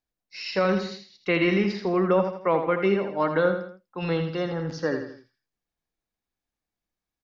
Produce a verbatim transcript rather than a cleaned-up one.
Schultz steadily sold off property in order to maintain himself.